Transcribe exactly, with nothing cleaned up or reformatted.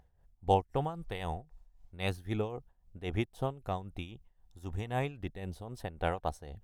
বৰ্তমান তেওঁ নেচভিলৰ Davidson county juvenile detention চেণ্টাৰত আছে।